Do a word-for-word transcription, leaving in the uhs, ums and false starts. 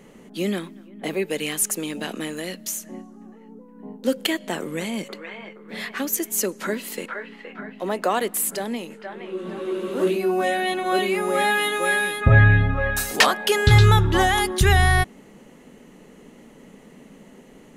You know, everybody asks me about my lips. Look at that red. How's it so perfect? Oh my God, it's stunning. What are you wearing? What are you wearing? Walking in my black dress.